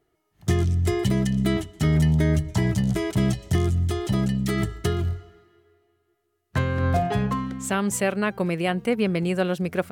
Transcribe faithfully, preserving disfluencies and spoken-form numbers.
Sam Serna, comediante, bienvenido a los micrófonos